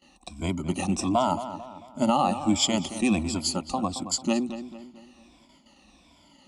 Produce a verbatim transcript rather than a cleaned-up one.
The Weber began to laugh, and I, who shared the feelings of Sir Thomas, exclaimed,